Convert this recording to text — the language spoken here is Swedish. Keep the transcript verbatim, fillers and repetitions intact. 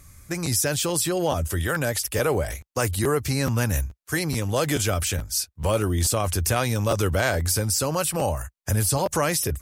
Essentials you'll want for your next getaway, like European linen, premium luggage options, buttery soft Italian leather bags, and so much more. And it's all priced at